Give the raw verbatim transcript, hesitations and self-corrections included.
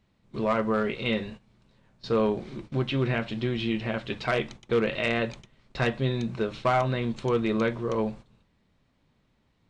library in. So what you would have to do is you'd have to type, go to add, type in the file name for the Allegro